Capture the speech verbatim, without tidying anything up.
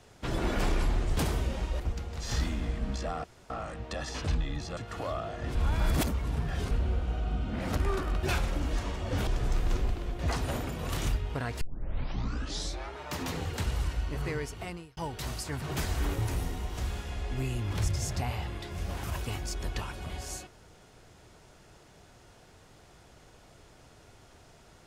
Seems our, our destinies are twined. But I can't. If there is any hope of survival, we must stand against the darkness.